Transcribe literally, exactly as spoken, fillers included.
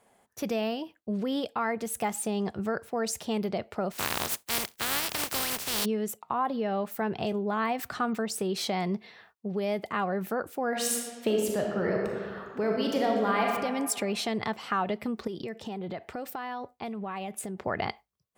Today, we are discussing VertForce candidate profiles, and I am going to use audio from a live conversation with our VertForce Facebook group, where we did a live demonstration of how to complete your candidate profile and why it's important.